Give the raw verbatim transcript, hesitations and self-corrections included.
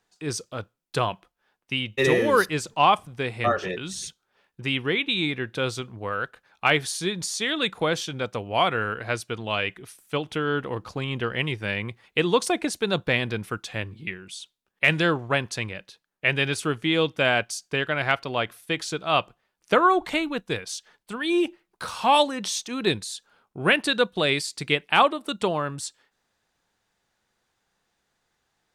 is a dump. The it door is, is off the hinges. Garbage. The radiator doesn't work. I've sincerely questioned that the water has been like filtered or cleaned or anything. It looks like it's been abandoned for ten years and they're renting it. And then it's revealed that they're going to have to like fix it up. They're okay with this. Three college students rented a place to get out of the dorms